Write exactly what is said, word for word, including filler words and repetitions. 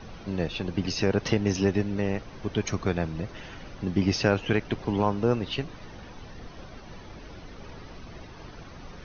Ne, şimdi bilgisayarı temizledin mi? Bu da çok önemli. Şimdi bilgisayar sürekli kullandığın için